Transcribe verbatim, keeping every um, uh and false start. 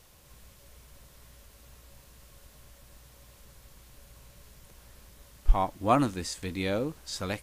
Part one of this video, select